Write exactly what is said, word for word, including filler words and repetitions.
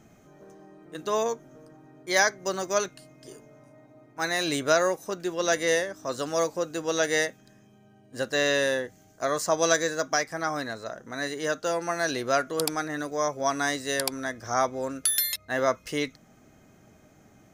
কিন্তু ইয়াক বন্ধুসকল মানে লিভাৰৰ ঔষধ দিব লাগে, হজমৰ ঔষধ দিব লাগে, যাতে আৰু চাব লাগে যাতে পায়খানা হৈ নাযায়। মানে ইহঁতৰ মানে লিভাৰটো ইমান সেনেকুৱা হোৱা নাই যে মানে ঘাঁ বন নাইবা ফিট